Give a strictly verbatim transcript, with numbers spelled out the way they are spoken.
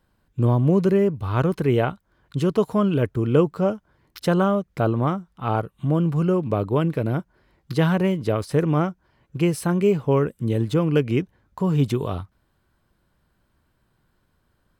ᱱᱚᱣᱟ ᱢᱩᱫᱽᱨᱮ ᱵᱷᱟᱨᱚᱛ ᱨᱮᱭᱟᱜ ᱡᱚᱛᱚᱠᱷᱚᱱ ᱞᱟᱹᱴᱩ ᱞᱟᱹᱣᱠᱟᱹ ᱪᱟᱞᱟᱣ ᱛᱟᱞᱢᱟ ᱟᱨ ᱢᱚᱱ ᱵᱷᱩᱞᱟᱹᱣ ᱵᱟᱜᱽᱣᱟᱱ ᱠᱟᱱᱟ, ᱡᱟᱦᱟᱸᱨᱮ ᱡᱟᱣ ᱥᱮᱨᱢᱟ ᱜᱮ ᱥᱟᱸᱜᱮ ᱦᱚᱲ ᱧᱮᱞᱡᱚᱝ ᱞᱟᱹᱜᱤᱫ ᱠᱚ ᱦᱤᱡᱩᱜᱼᱟ ᱾